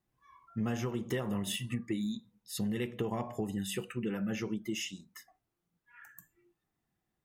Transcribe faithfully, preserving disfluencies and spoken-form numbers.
Majoritaire dans le sud du pays, son électorat provient surtout de la majorité chiite.